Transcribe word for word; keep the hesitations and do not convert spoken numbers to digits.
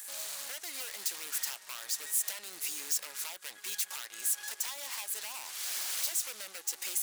Whether you're into rooftop bars with stunning views or vibrant beach parties, Pattaya has it all. Just remember to pace